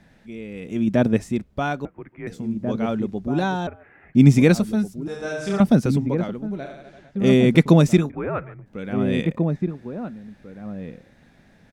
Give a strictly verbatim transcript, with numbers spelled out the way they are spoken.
que evitar decir Paco porque es un vocablo popular y ni siquiera es ofensa, una ofensa, es un vocablo popular, eh, que es como decir un hueón en un programa de, que es como decir un hueón en un programa de